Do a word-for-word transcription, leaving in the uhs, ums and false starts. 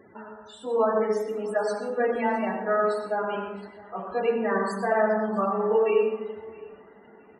sú s tými zaslúbeniami a proroctvami, o ktorých nám stará zmluva hovorí.